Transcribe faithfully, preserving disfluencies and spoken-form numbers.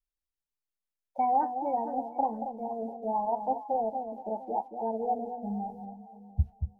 Cada ciudad de Francia deseaba poseer su propia Guardia Nacional.